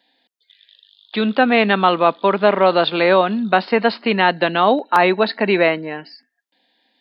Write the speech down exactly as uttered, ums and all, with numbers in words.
Juntament amb el vapor de Rodes León va ser destinat de nou a aigües caribenyes.